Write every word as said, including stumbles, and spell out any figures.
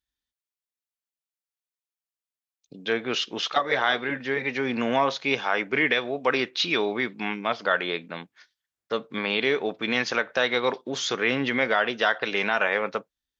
जो कि उस, उसका भी हाइब्रिड जो है कि जो इनोवा उसकी हाइब्रिड है वो बड़ी अच्छी है, वो भी मस्त गाड़ी है एकदम। तो मेरे ओपिनियन से लगता है कि अगर उस रेंज में गाड़ी जाके लेना रहे, मतलब